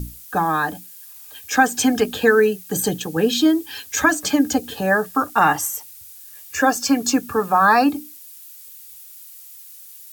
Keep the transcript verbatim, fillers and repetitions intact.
God. Trust Him to carry the situation. Trust Him to care for us. Trust Him to provide